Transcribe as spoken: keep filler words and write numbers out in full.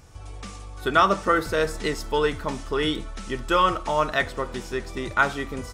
So now the process is fully complete. You're done on Xbox three sixty, as you can